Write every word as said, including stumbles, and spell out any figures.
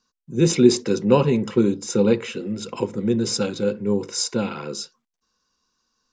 This list does not include selections of the Minnesota North Stars.